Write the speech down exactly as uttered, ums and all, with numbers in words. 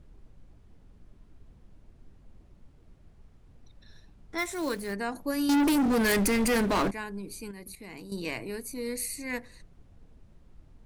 但是我觉得婚姻并不能真正保障女性的权益，尤其是